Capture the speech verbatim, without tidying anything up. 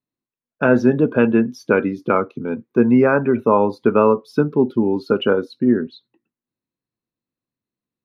As independent studies document, the Neanderthals developed simple tools such as spears.